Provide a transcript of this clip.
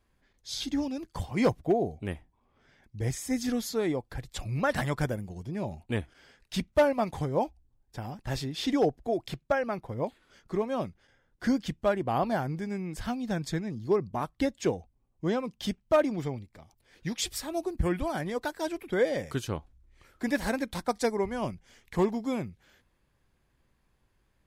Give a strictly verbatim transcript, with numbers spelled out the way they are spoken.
실효는 거의 없고 네. 메시지로서의 역할이 정말 강력하다는 거거든요. 네. 깃발만 커요. 자, 다시 실효 없고 깃발만 커요. 그러면 그 깃발이 마음에 안 드는 상위 단체는 이걸 막겠죠. 왜냐하면 깃발이 무서우니까. 육십삼억은 별돈 아니에요. 깎아줘도 돼. 그렇죠. 근데 다른 데 다 깎자 그러면 결국은